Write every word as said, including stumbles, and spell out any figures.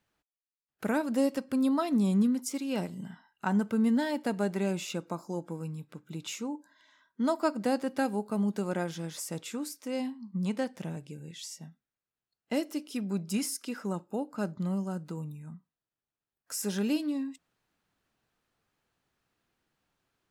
Правда, это понимание нематериально, а напоминает ободряющее похлопывание по плечу, но когда до того кому-то выражаешь сочувствие, не дотрагиваешься. Этакий буддистский хлопок одной ладонью. К сожалению,